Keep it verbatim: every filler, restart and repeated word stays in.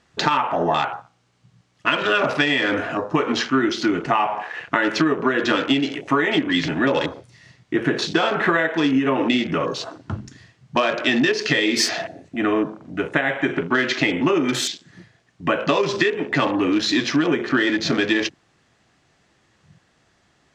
top a lot. I'm not a fan of putting screws through a top, or through a bridge on any, for any reason, really. If it's done correctly, you don't need those. But in this case, you know, the fact that the bridge came loose, but those didn't come loose, it's really created some additional